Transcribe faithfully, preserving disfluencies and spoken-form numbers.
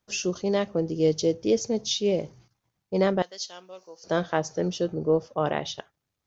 شوخی نکن دیگه، جدی اسمت چیه؟ اینم بعد چند بار گفتن خسته میشد میگفت آرشم.